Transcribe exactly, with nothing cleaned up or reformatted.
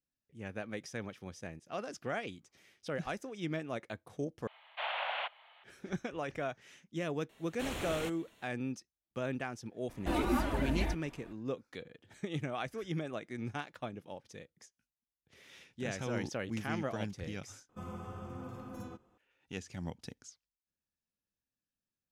Yeah, that makes so much more sense. Oh, that's great. Sorry, I thought you meant like a corporate, like a, yeah, we're, we're going to go and burn down some orphanages, but we need to make it look good. You know, I thought you meant like in that kind of optics. Yeah, That's sorry, sorry, camera optics. P R. Yes, camera optics.